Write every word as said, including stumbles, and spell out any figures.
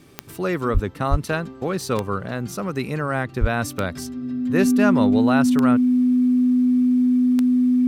flavor of the content, voiceover, and some of the interactive aspects. This demo will last around